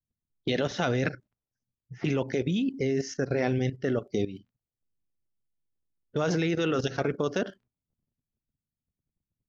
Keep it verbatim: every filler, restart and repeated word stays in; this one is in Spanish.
Quiero saber si lo que vi es realmente lo que vi. ¿Tú has leído los de Harry Potter?